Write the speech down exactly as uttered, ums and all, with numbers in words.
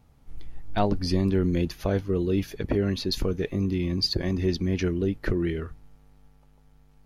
Alexander made five relief appearances for the Indians to end his major league career.